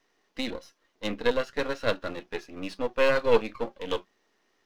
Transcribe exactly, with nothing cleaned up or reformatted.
entre las que resaltan el pesimismo pedagógico, el